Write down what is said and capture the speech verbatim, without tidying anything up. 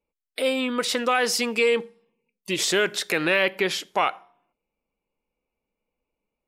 Em merchandising, em t-shirts, canecas, pá.